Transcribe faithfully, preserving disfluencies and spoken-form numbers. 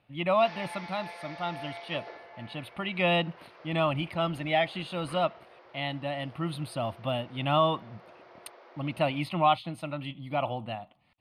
You know what? There's sometimes, sometimes there's Chip, and Chip's pretty good, you know, and he comes and he actually shows up and uh, and proves himself. But, you know, let me tell you, Eastern Washington, sometimes you, you got to hold that.